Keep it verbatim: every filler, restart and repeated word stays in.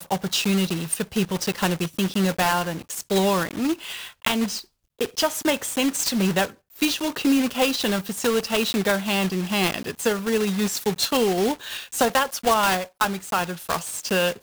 opportunity for people to kind of be thinking about and exploring. And it just makes sense to me that visual communication and facilitation go hand in hand. It's a really useful tool. So that's why I'm excited for us to,